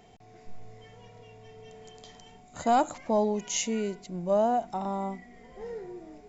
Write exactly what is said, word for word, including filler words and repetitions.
как получить б а